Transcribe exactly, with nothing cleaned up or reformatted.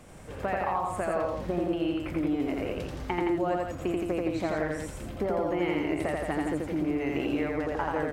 but also they need community. And what these baby showers build in is that sense of community. You're with other